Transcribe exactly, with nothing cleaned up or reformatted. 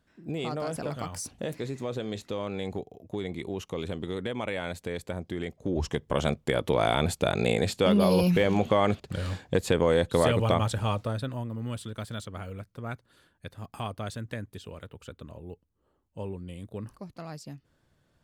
Niin, no ehkä, ehkä sitten vasemmisto on niinku kuitenkin uskollisempi, kun demariäänestäjistähän tyyliin kuusikymmentä prosenttia tulee äänestää Niinistöä niin. Galluppien mukaan, että se voi ehkä se vaikuttaa. Se on varmaan se Haataisen ongelma. Mielestäni oli sinänsä vähän yllättävää, että, että Haataisen tenttisuoritukset on ollut, ollut niin kuin kohtalaisia.